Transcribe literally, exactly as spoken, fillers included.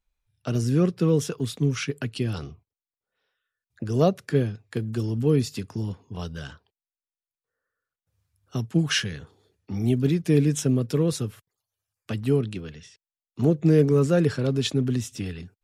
развертывался уснувший океан. Гладкая, как голубое стекло, вода. Опухшие, небритые лица матросов подергивались. Мутные глаза лихорадочно блестели.